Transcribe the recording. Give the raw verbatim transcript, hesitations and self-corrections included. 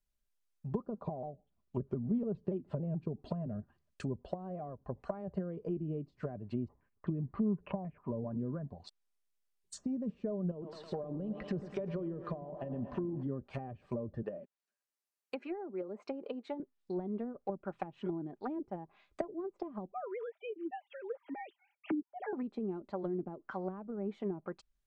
Book a call with the Real Estate Financial Planner to apply our proprietary eighty-eight strategies to improve cash flow on your rentals. See the show notes for a link to schedule your call and improve your cash flow today. If you're a real estate agent, lender, or professional in Atlanta that wants to help real estate investor listeners, consider reaching out to learn about collaboration opportunities.